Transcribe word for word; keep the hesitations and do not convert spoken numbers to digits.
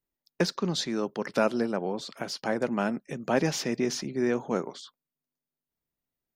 Es conocido por darle la voz a Spider-Man en varias series y videojuegos.